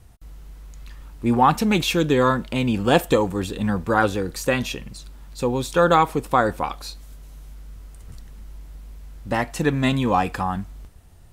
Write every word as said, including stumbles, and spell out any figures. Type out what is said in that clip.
We want to make sure there aren't any leftovers in our browser extensions, so we'll start off with Firefox. Back to the menu icon,